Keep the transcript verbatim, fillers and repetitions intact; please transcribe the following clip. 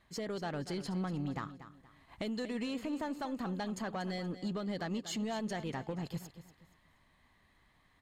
제로 다뤄질 전망입니다. 앤드류 리 생산성 담당 차관은 이번 회담이 중요한 자리라고 밝혔습니다.